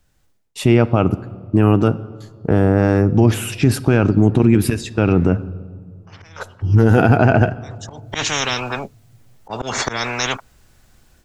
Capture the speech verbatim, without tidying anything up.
Şey yapardık. Ne orada? Ee, boş su şişesi koyardık. Motor gibi ses çıkarırdı. Ben çok geç öğrendim. Ama o frenleri